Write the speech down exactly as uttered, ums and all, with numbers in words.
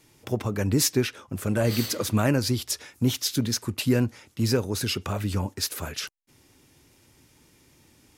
propagandistisch und von daher gibt es aus meiner Sicht nichts zu diskutieren. Dieser russische Pavillon ist falsch.